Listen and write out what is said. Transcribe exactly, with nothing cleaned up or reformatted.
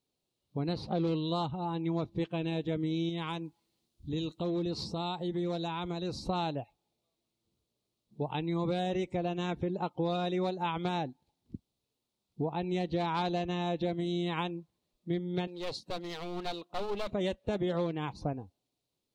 ونسأل الله أن يوفقنا جميعا للقول الصائب والعمل الصالح، وأن يبارك لنا في الأقوال والأعمال، وأن يجعلنا جميعا ممن يستمعون القول فيتبعون أحسنه.